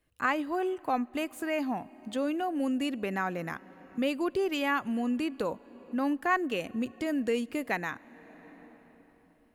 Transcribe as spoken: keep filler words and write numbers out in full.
ᱟᱭᱦᱳᱞ complex ᱨᱮᱦᱚᱸ ᱡᱳᱭᱱᱚ ᱢᱩᱱᱫᱤᱨ ᱵᱮᱱᱟᱣ ᱞᱮᱱᱟ ᱾ ᱢᱮᱜᱩᱴᱤ ᱨᱮᱭᱟᱜ ᱢᱩᱱᱫᱤᱨ ᱫᱚ ᱱᱚᱝᱠᱟᱱ ᱜᱮ ᱢᱤᱫᱴᱟᱝ ᱫᱟᱹᱭᱠᱟᱹ ᱠᱟᱱᱟ ᱾